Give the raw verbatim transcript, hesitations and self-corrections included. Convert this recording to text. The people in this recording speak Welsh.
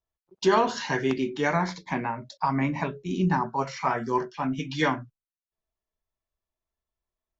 Diolch hefyd i Gerallt Pennant am ein helpu i nabod rhai o'r planhigion.